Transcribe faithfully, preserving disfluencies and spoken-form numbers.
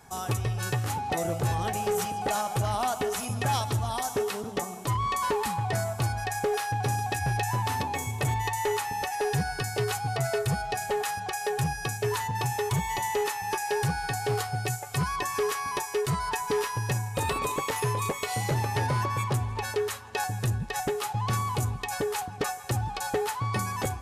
कुर्बानी जिंदाबाद जिंदाबाद